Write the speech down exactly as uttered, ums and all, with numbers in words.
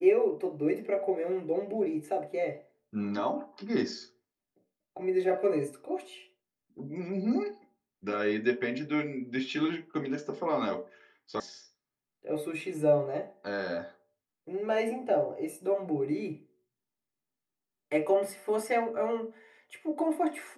Eu tô doido pra comer um donburi, sabe o que é? Não? O que, que é isso? Comida japonesa, tu curte? Uhum. Daí depende do, do estilo de comida que você tá falando, né? Só... É o sushizão, né? É. Mas então, esse donburi é como se fosse é um, é um tipo comfort,